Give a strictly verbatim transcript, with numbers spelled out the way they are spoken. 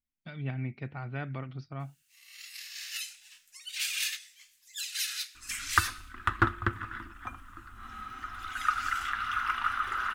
يعني كانت عذاب برضه بصراحة.